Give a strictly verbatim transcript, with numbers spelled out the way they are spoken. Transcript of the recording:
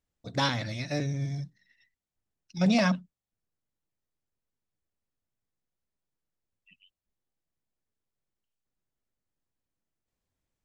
กดได้อะไรเงี้ยเออแล้วเนี่ยครับ